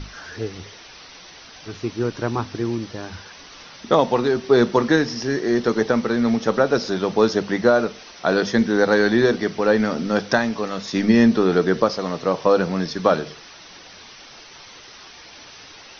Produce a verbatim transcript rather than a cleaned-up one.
Así que otra más pregunta. No, ¿por qué, ¿por qué decís esto que están perdiendo mucha plata? ¿Se lo podés explicar al oyente de Radio Líder que por ahí no, no está en conocimiento de lo que pasa con los trabajadores municipales?